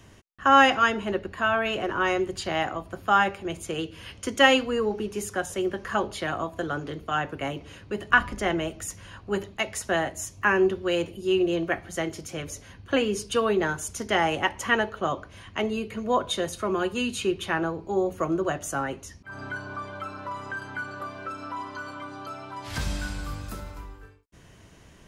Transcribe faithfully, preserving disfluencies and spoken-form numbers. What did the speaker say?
Hi, I'm Henna Bukhari and I am the chair of the Fire Committee. Today we will be discussing the culture of the London Fire Brigade with academics, with experts and with union representatives. Please join us today at ten o'clock and you can watch us from our YouTube channel or from the website.